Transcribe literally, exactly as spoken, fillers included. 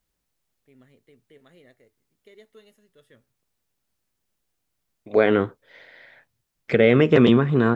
¿Te imagi- te, te imaginas? ¿Qué, qué harías tú en esa situación? Bueno, créeme que me he imaginado